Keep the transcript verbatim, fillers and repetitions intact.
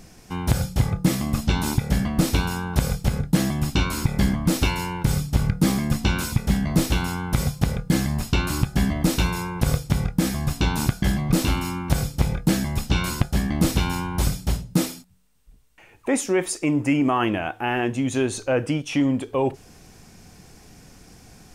This riff's in D minor and uses a detuned open.